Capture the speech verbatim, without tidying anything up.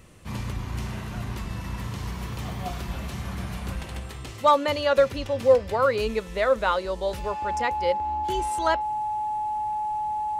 While many other people were worrying if their valuables were protected, he slept